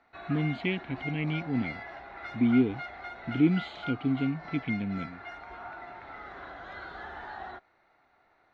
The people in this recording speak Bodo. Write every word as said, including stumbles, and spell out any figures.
मोनसे थाथ'नायनि उनाव बियो ड्रीम्स सावथुनजों फैफिनदोंमोन।